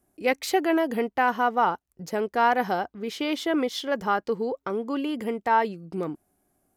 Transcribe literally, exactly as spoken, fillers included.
यक्षगण घण्टाः वा झङ्कारः विशेष मिश्र धातुः अङ्गुली घण्टा युग्मम्